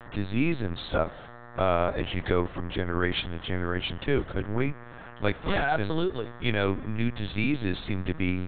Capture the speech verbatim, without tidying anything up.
disease and stuff uh, as you go from generation to generation too, couldn't we? Like, for yeah, instance, absolutely. You know, new diseases seem to be